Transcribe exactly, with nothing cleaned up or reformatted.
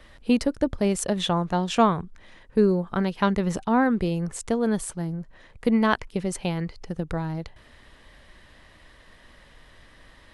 He took the place of Jean Valjean, who, on account of his arm being still in a sling, could not give his hand to the bride.